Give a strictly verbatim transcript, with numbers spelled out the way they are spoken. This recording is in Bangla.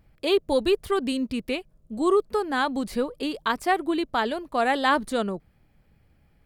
এই পবিত্র দিনটিতে গুরুত্ব না বুঝেও এই আচারগুলি পালন করা লাভজনক।